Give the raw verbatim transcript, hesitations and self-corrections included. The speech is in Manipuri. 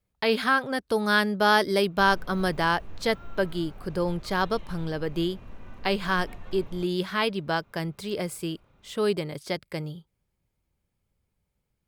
ꯑꯩꯍꯥꯛꯅ ꯇꯣꯉꯥꯟꯕ ꯂꯩꯕꯥꯛ ꯑꯃꯗ ꯆꯠꯄꯒꯤ ꯈꯨꯗꯣꯡꯆꯥꯕ ꯐꯪꯂꯕꯗꯤ ꯑꯩꯍꯥꯛ ꯏꯠꯂꯤ ꯍꯥꯏꯔꯤꯕ ꯀꯟꯇ꯭ꯔꯤ ꯑꯁꯤ ꯁꯣꯏꯗꯅ ꯆꯠꯀꯅꯤ꯫